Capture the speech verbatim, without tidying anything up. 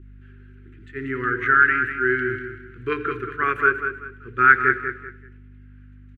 We continue our journey through the book of the prophet Habakkuk.